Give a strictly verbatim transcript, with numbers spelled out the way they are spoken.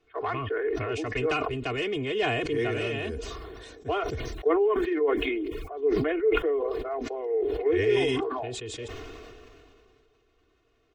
Avança, eh? Però això pinta, pinta bé, Minguella, eh? Pinta sí, bé, eh? Clar, quan ho vam dir-ho aquí? Fa dos mesos que anàvem pel... Sí, sí, sí.